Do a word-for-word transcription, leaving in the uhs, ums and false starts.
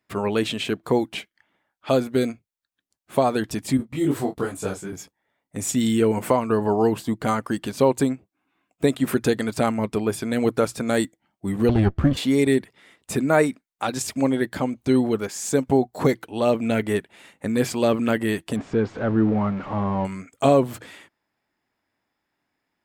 from relationship coach, husband, father to two beautiful princesses, and C E O and founder of A Rose Through Concrete Consulting. Thank you for taking the time out to listen in with us tonight. We really appreciate it. Tonight, I just wanted to come through with a simple, quick love nugget. And this love nugget consists, everyone, um, of